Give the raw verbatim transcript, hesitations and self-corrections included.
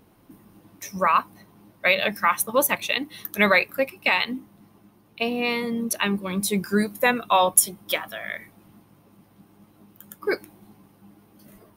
drop right across the whole section. I'm going to right click again, and I'm going to group them all together. Group.